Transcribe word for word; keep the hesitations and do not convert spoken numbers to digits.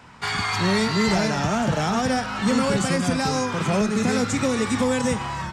Eh, Mira, la agarra. Ahora yo me voy para ese lado. Por favor, están los chicos del equipo verde.